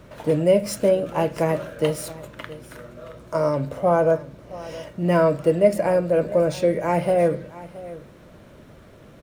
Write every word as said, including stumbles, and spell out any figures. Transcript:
The next thing, I got this um, product. Now, the next item that I'm going to show you, I have